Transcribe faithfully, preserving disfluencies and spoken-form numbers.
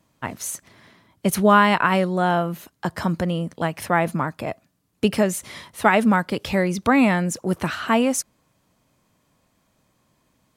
lives. It's why I love a company like Thrive Market, because Thrive Market carries brands with the highest